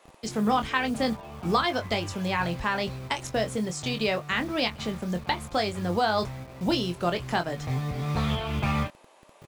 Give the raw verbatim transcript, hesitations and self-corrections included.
From Rod Harrington, live updates from the Ali Pally, experts in the studio and reaction from the best players in the world, we've got it covered.